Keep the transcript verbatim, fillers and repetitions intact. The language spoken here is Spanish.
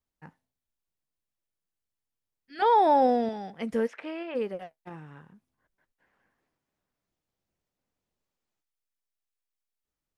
No, entonces, ¿qué era?